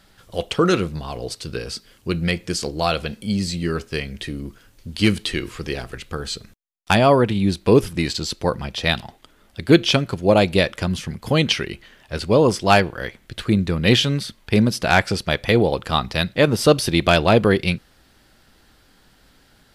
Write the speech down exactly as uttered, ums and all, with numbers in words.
Alternative models to this would make this a lot of an easier thing to give to for the average person. I already use both of these to support my channel. A good chunk of what I get comes from Cointree, as well as LBRY, between donations, payments to access my paywalled content, and the subsidy by LBRY Incorporated.